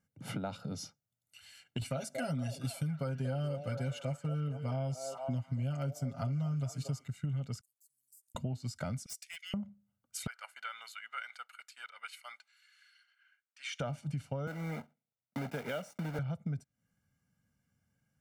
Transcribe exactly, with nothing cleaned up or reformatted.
flach ist. Ich weiß gar nicht. Ich finde, bei der, bei der Staffel war es noch mehr als in anderen, dass ich das Gefühl hatte, es ist ein großes ganzes Thema. Ist vielleicht auch wieder nur so überinterpretiert, aber ich fand die Staffel, die Folgen mit der ersten, die wir hatten, mit